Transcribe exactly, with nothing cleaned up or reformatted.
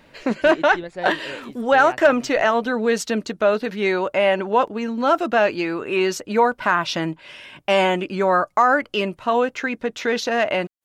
Welcome to Elder Wisdom to both of you. And what we love about you is your passion and your art in poetry, Patricia, and